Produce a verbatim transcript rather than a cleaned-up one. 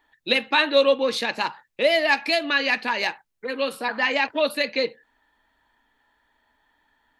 Le pandorobo shata. Ela ke mayataya. Pero sadaya koseke.